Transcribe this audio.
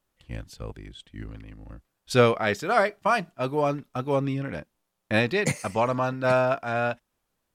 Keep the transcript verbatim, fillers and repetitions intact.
can't sell these to you anymore. So I said, all right, fine. I'll go on, I'll go on the internet. And I did. I bought them on, uh, uh,